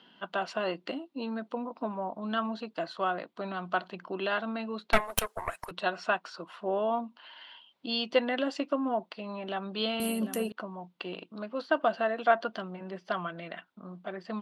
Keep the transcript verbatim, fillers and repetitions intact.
Una taza de té y me pongo como una música suave. Bueno, en particular me gusta mucho como escuchar saxofón y tenerlo así como que en el ambiente y como que me gusta pasar el rato también de esta manera. Me parece